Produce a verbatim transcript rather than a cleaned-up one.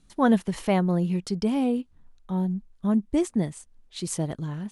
"One of the family here today, on, on business," she said at last.